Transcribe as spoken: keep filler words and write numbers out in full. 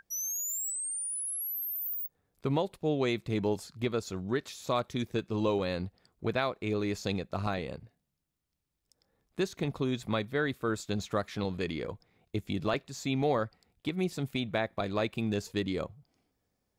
The multiple wavetables give us a rich sawtooth at the low end without aliasing at the high end. This concludes my very first instructional video. If you'd like to see more, give me some feedback by liking this video.